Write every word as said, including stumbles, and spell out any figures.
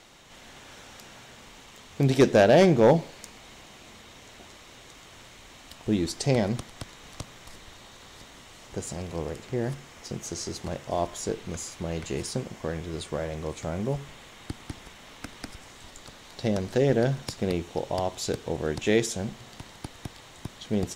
And to get that angle, we'll use tan, this angle right here, since this is my opposite and this is my adjacent according to this right angle triangle. Tan theta is going to equal opposite over adjacent, which means